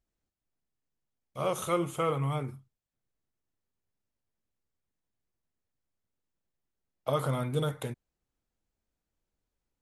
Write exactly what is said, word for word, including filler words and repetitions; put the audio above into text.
اه خل فعلا وهذا. اه كان عندنا كان